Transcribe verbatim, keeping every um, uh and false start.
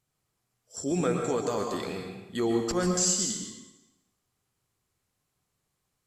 胡门过道顶有砖砌。